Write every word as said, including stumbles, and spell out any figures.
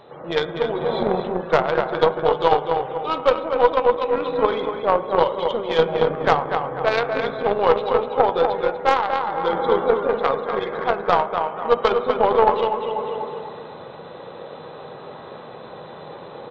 年度庆祝感恩节的活动。那么本次活动之所以叫做盛宴分享，大家可以从我身后的这个大型的就餐现场可以看到，那么本次活动中。